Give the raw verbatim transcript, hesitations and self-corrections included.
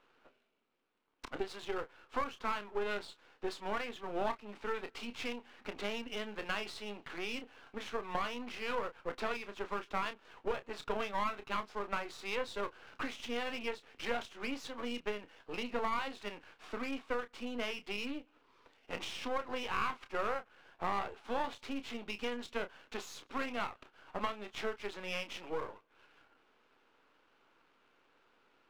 This is your first time with us this morning as we're walking through the teaching contained in the Nicene Creed. Let me just remind you, or, or tell you if it's your first time, what is going on at the Council of Nicaea. So Christianity has just recently been legalized in three thirteen A D, and shortly after, uh, false teaching begins to, to spring up among the churches in the ancient world.